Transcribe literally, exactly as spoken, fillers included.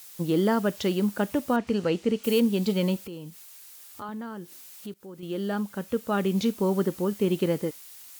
எல்லாவற்றையும் கட்டுப்பாட்டில் வைத்திருக்கிறேன் என்று நினைத்தேன். ஆனால் இப்போது எல்லாம் கட்டுப்பாடின்றி போவது போல் தெரிகிறது.